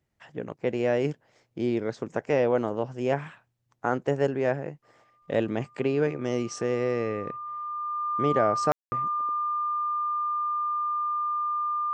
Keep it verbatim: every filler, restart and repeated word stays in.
Yo no quería ir y resulta que, bueno, dos días antes del viaje, él me escribe y me dice, mira,